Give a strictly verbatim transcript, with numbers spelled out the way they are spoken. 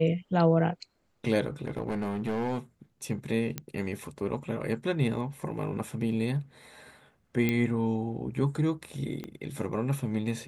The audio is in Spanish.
eh, laboral. Claro, claro. Bueno, yo siempre en mi futuro, claro, he planeado formar una familia, pero yo creo que el formar una familia